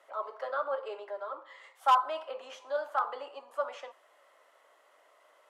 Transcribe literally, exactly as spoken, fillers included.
अमित का नाम और एमी का नाम, साथ में एक एडिशनल फैमिली इंफॉर्मेशन